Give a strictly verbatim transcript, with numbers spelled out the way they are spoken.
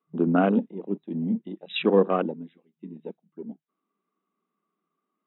de mâle est retenu et assurera la majorité des accouplements.